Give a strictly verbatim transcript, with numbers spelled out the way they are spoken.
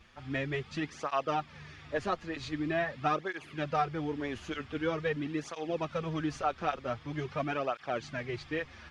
Mehmetçik sahada Esad rejimine darbe üstüne darbe vurmayı sürdürüyor ve Milli Savunma Bakanı Hulusi Akar da bugün kameralar karşısına geçti.